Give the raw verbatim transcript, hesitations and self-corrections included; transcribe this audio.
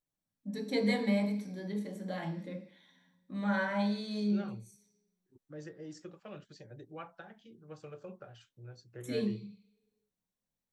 do que demérito da defesa da Inter. Não, Mas, mas é é isso que eu tô falando. Tipo assim, a de- o ataque do Barcelona é fantástico, né? Você pegar ali sim,